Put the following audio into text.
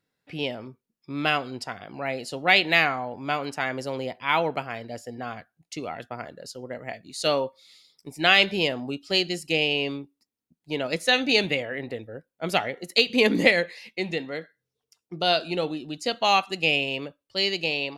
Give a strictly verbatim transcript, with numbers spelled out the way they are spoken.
p.m. Mountain Time, right? So right now, Mountain Time is only an hour behind us and not two hours behind us or whatever have you. So it's nine p.m. We played this game, you know, it's seven p.m. there in Denver. I'm sorry, it's eight p.m. there in Denver. But, you know, we, we tip off the game, play the game,